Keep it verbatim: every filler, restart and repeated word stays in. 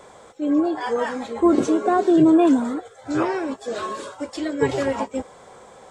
కుర్చీ తా తిననేనా కుర్చీలో మాట పెట్టితే